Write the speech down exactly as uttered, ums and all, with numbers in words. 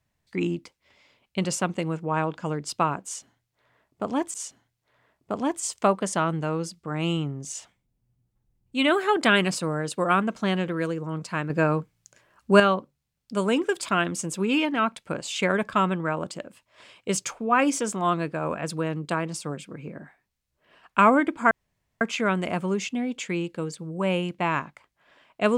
discrete into something with wild-colored spots. But let's, but let's focus on those brains. You know how dinosaurs were on the planet a really long time ago? Well, the length of time since we and octopus shared a common relative is twice as long ago as when dinosaurs were here. Our departure on the evolutionary tree goes way back.